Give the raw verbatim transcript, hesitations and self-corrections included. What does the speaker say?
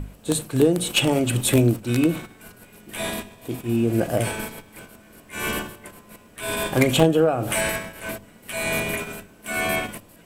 Just learn to change between D, the E and the A. And then change around.